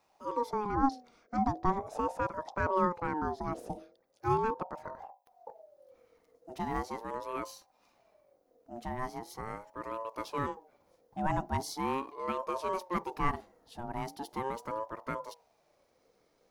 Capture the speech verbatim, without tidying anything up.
Ilusionados al doctor César Octavio Ramos García. Adelante, por favor. Muchas gracias, buenos días. Muchas gracias eh, por la invitación. Y bueno, pues eh, la intención es platicar sobre estos temas tan importantes